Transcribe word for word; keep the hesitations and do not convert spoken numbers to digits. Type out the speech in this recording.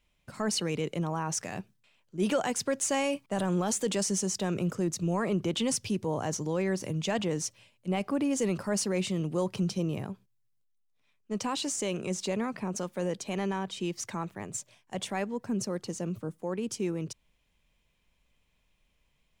incarcerated in Alaska. Legal experts say that unless the justice system includes more Indigenous people as lawyers and judges, inequities in incarceration will continue. Natasha Singh is general counsel for the Tanana Chiefs Conference, a tribal consortium for forty-two